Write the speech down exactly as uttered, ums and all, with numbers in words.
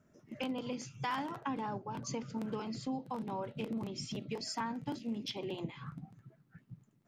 En el estado Aragua se fundó en su honor el municipio Santos Michelena.